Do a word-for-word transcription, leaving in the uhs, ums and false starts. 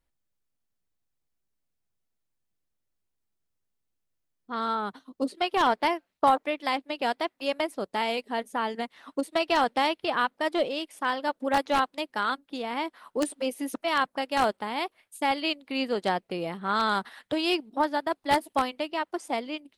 हाँ, उसमें क्या होता है, कॉर्पोरेट लाइफ में क्या होता है, पीएमएस होता है एक हर साल में। उसमें क्या होता है कि आपका जो एक साल का पूरा जो आपने काम किया है, उस बेसिस पे आपका क्या होता है, सैलरी इंक्रीज हो जाती है। हाँ, तो ये एक बहुत ज्यादा प्लस पॉइंट है कि आपको सैलरी